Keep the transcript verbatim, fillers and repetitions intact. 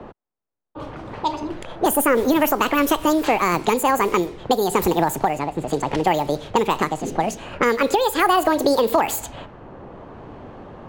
Yes, this um, universal background check thing for uh, gun sales, I'm, I'm making the assumption that you're both supporters of it, since it seems like the majority of the Democrat caucus is supporters. Um, I'm curious how that is going to be enforced.